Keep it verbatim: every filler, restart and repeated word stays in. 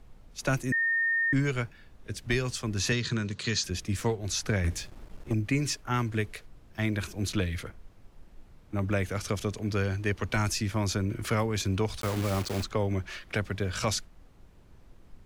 staat in uren het beeld van de zegenende Christus die voor ons strijdt. In diens aanblik eindigt ons leven. Nou blijkt achteraf dat om de deportatie van zijn vrouw en zijn dochter, om eraan te ontkomen, klepperde gas